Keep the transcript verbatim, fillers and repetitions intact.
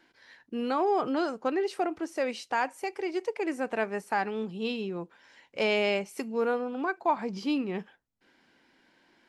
No, no- quando eles foram para o seu estado, você acredita que eles atravessaram um rio, é, segurando numa cordinha?